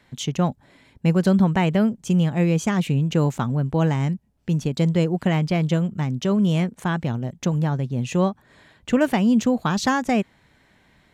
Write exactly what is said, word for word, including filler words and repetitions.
持重。美国总统拜登今年二月下旬就访问波兰，并且针对乌克兰战争满周年发表了重要的演说。除了反映出华沙在